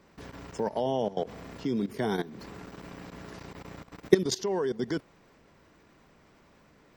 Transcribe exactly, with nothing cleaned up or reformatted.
for all humankind. In the story of the Good